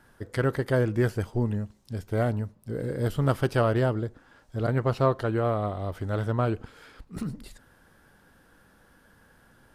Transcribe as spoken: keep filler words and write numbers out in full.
Creo que cae el diez de junio de este año. Eh, Es una fecha variable. El año pasado cayó a, a finales de mayo.